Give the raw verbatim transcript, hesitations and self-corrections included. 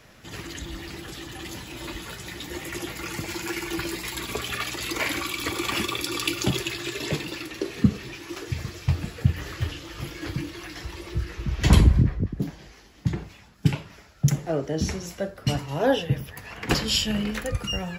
Oh, this is the garage. I forgot to show you the garage.